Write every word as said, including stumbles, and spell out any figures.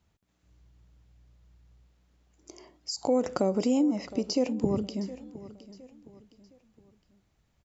сколько время в петербурге